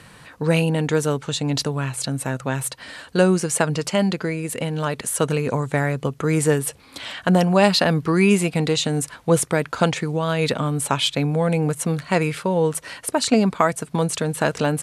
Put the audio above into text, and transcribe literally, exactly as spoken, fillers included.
Rain and drizzle pushing into the west and southwest. Lows of seven to ten degrees in light southerly or variable breezes. And then wet and breezy conditions will spread countrywide on Saturday morning with some heavy falls, especially in parts of Munster and Southlands